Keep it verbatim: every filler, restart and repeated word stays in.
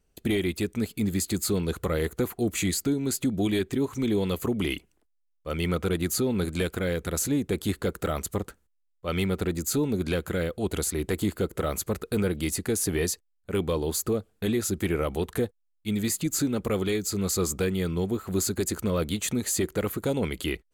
приоритетных инвестиционных проектов общей стоимостью более трёх миллионов рублей. Помимо традиционных для края отраслей, таких как транспорт, помимо традиционных для края отраслей, таких как транспорт, энергетика, связь, рыболовство, лесопереработка, инвестиции направляются на создание новых высокотехнологичных секторов экономики,